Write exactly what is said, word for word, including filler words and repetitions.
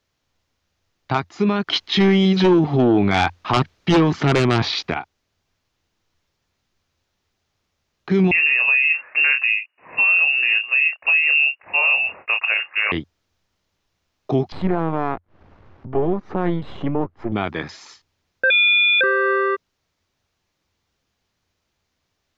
竜巻注意情報が発表されました。雲こちらは防災下妻です。